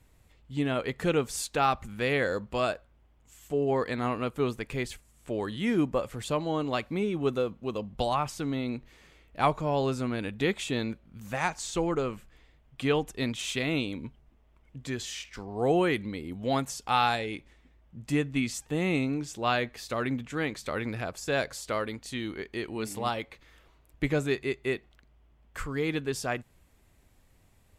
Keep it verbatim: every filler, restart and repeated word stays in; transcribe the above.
you know, it could have stopped there, but for, and I don't know if it was the case for you, but for someone like me with a with a blossoming alcoholism and addiction, that sort of guilt and shame destroyed me once I did these things, like starting to drink, starting to have sex, starting to, it, it was mm-hmm. like, because it, it, it created this idea